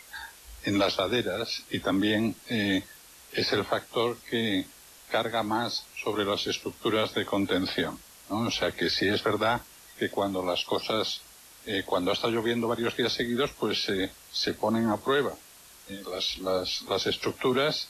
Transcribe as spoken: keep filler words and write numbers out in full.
en las laderas y también eh, es el factor que carga más sobre las estructuras de contención, ¿no? O sea que sí es verdad que cuando las cosas, eh, cuando está lloviendo varios días seguidos, pues eh, se ponen a prueba eh, las, las, las estructuras